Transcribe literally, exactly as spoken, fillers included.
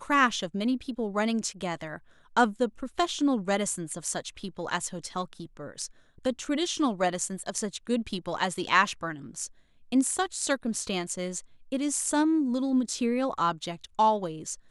crash of many people running together, of the professional reticence of such people as hotel keepers, the traditional reticence of such good people as the Ashburnhams. In such circumstances, it is some little material object always,